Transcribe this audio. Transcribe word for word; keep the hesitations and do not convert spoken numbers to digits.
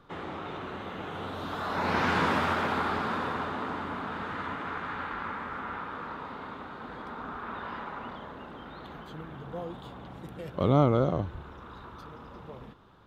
Catching up with the bike. Oh no, they are.